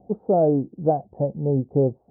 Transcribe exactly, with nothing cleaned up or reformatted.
Also, that technique of